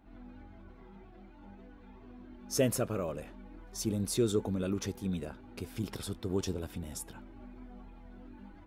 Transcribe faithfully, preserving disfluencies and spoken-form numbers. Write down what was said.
Senza parole, silenzioso come la luce timida che filtra sottovoce dalla finestra.